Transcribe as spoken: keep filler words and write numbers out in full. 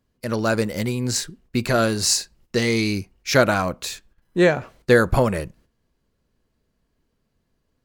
in eleven innings because they shut out yeah. their opponent.